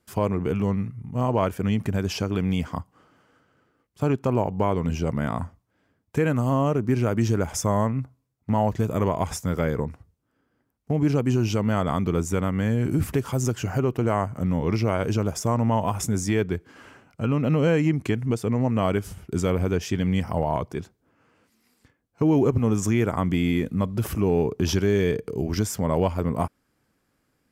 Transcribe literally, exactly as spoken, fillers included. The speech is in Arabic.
فارمر بيقول لهم ما بعرف إنه يمكن هذه الشغلة منيحة. صاروا يطلعوا ببعضهم الجماعة. تاني نهار بيرجع بيجي الحصان معه ثلاث أربع أحصنة غيرهم. مو بيرجع بيجي الجماعة اللي عنده للزلمة افلك حظك شو حلو طلع إنه رجع إجا الحصان ومعه أحصنة زيادة. قال لهم إنه إيه يمكن بس إنه ما بنعرف إذا هذا الشيء منيح أو عاطل. هو وابنه الصغير عم بينظف له إجريه وجسمه لواحد من الأحصنة.